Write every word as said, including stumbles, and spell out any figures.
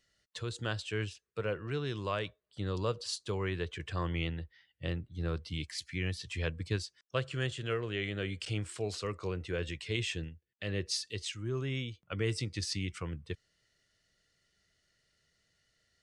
Toastmasters, but I really like, you know, love the story that you're telling me and and you know the experience that you had because like you mentioned earlier, you know, you came full circle into education and it's it's really amazing to see it from a different